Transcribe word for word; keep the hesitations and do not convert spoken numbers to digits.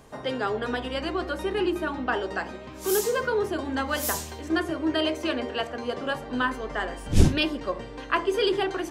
tenga una mayoría de votos, se realiza un balotaje, conocido como segunda vuelta. Es una segunda elección entre las candidaturas más votadas. México. Aquí se elige al presidente